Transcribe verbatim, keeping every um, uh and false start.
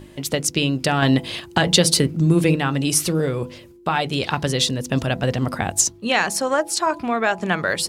that's being done uh, just to moving nominees through by the opposition that's been put up by the Democrats. Yeah, so let's talk more about the numbers.